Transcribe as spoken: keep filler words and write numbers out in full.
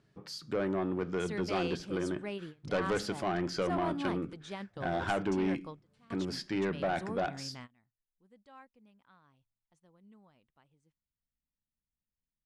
What's going on with the design discipline, diversifying so, so much, and uh, how do we kind of steer back that? With a darkening eye, as though annoyed by his